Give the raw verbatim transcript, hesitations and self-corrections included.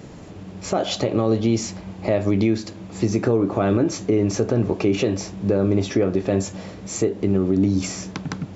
Such technologies have reduced physical requirements in certain vocations, the Ministry of Defence said in a release.